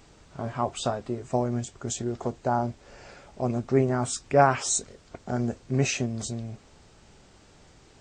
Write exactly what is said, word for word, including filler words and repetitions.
and helps out the environment, because it will cut down on the greenhouse gas and emissions and